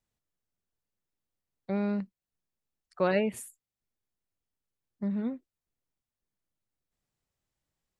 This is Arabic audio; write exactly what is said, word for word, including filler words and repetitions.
إمم، كويس. اهم.